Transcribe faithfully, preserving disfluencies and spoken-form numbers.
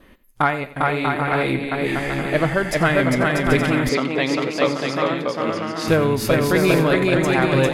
I I I I have a hard time thinking something so so bringing like a tablet